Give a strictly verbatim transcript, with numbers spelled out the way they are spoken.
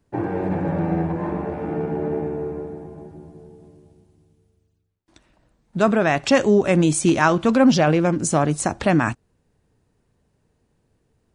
Dobroveče, u emisiji Autogram želi vam Zorica Premat.